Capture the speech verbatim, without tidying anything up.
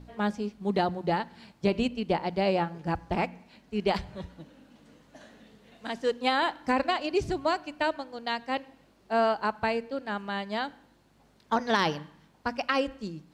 masih muda-muda, jadi tidak ada yang gaptek, tidak. Maksudnya karena ini semua kita menggunakan uh, apa itu namanya online, pakai I T.